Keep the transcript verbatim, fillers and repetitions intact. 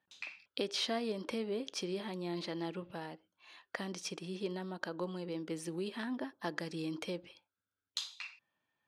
Ekishaayi Entebbe kiri aha nyanja Nalubaale kandi kiri haihi n'amaka g'omwebembezi w'eihanga agari Entebbe.